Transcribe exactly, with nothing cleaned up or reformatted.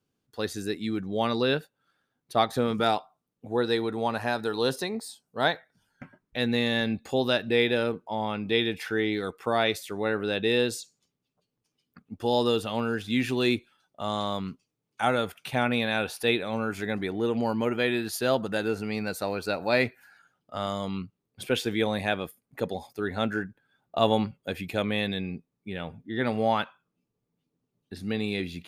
places that you would want to live. Talk to them about where they would want to have their listings, right? And then pull that data on Data Tree or Price or whatever that is. Pull all those owners. Usually um, out of county and out of state owners are going to be a little more motivated to sell, but that doesn't mean that's always that way. Um, especially if you only have a couple, three hundred of them. If you come in and, you know, you're going to want as many as you